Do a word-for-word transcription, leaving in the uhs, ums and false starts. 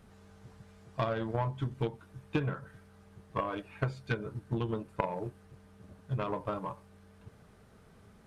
I want to book dinner by Heston Blumenthal in Alabama.